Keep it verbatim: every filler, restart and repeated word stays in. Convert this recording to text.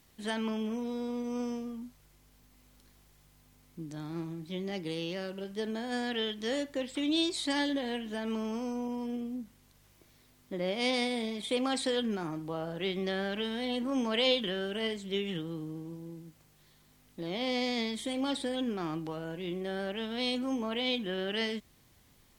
amours. Dans une agréable demeure de que s'unissent leurs amours. Laissez-moi seulement boire une heure et vous mourrez le reste du jour. Laissez-moi seulement boire une heure et vous mourrez le reste.